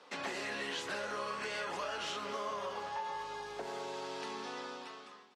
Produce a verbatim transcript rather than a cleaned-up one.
Или здоровье важно.